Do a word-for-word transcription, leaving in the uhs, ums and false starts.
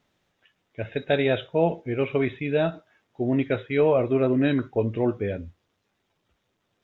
Kazetari asko eroso bizi da komunikazio arduradunen kontrolpean.